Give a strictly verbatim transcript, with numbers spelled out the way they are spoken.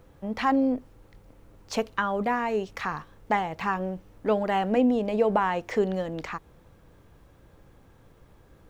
ท่านเช็คเอาท์ได้ค่ะแต่ทางโรงแรมไม่มีนโยบายคืนเงินค่ะ